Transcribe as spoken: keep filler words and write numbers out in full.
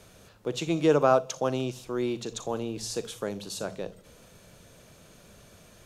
But you can get about twenty-three to twenty-six frames a second.